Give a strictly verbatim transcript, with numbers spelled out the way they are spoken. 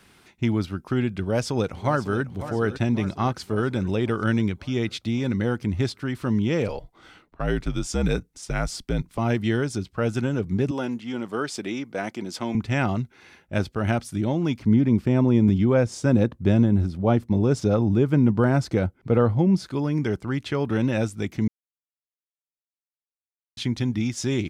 He was recruited to wrestle at Harvard before attending Oxford and later earning a P H D in American history from Yale. Prior to the Senate, Sass spent five years as president of Midland University back in his hometown. As perhaps the only commuting family in the U S Senate, Ben and his wife Melissa live in Nebraska, but are homeschooling their three children as they commute to Washington, D C